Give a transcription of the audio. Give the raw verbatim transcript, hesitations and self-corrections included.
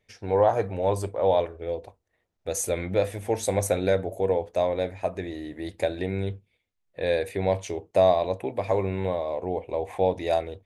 مش واحد مواظب قوي على الرياضة. بس لما بيبقى في فرصة مثلا لعب كورة وبتاع، ولا في حد بي بيكلمني آه، في ماتش وبتاع، على طول بحاول ان انا اروح لو فاضي يعني.